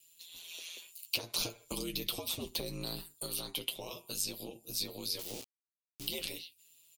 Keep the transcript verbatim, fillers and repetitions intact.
quatre rue des Trois Fontaines, vingt-trois, zéro zéro zéro, Guéret